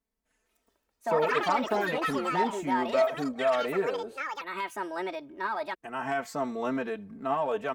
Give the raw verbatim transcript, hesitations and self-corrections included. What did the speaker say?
So, so if I'm trying to convince you about who God is, and I have some limited knowledge, and I have some limited knowledge,